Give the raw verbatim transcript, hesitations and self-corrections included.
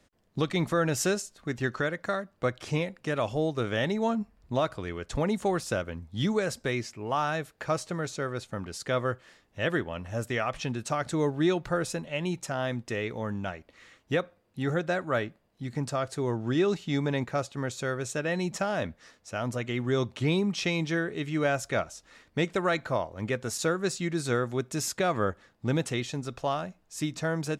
Looking for an assist with your credit card, but can't get a hold of anyone? Luckily, with twenty-four seven U S-based live customer service from Discover, everyone has the option to talk to a real person anytime, day or night. Yep, you heard that right. You can talk to a real human in customer service at any time. Sounds like a real game changer if you ask us. Make the right call and get the service you deserve with Discover. Limitations apply. See terms at